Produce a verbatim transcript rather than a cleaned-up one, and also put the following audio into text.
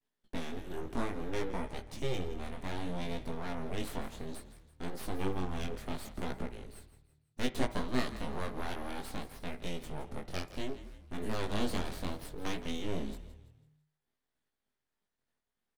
And in part, remember the team that evaluated the water resources and Sonoma Land Trust properties. They took a look at what water assets their deeds were protecting and how those assets might be used